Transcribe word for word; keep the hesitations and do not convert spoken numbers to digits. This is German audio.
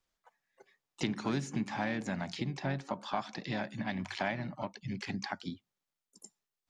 Den größten Teil seiner Kindheit verbrachte er in einem kleinen Ort in Kentucky.